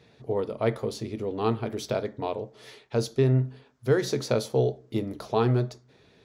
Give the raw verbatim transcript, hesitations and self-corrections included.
or the icosahedral non-hydrostatic model, has been very successful in climate